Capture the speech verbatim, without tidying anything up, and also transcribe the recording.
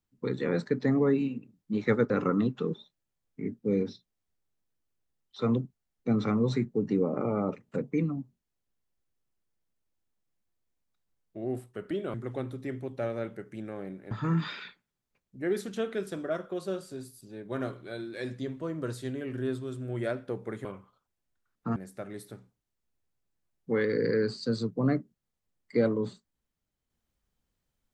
Pues ya ves que tengo ahí mi jefe de ranitos y pues ando pensando si cultivar pepino. Uf, pepino. Por ejemplo, ¿cuánto tiempo tarda el pepino en, en- Ajá, Yo había escuchado que el sembrar cosas, este, bueno, el, el tiempo de inversión y el riesgo es muy alto, por ejemplo, ah, en estar listo. pues se supone que a los